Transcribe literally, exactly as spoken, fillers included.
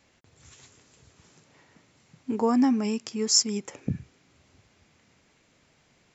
gonna make you sweet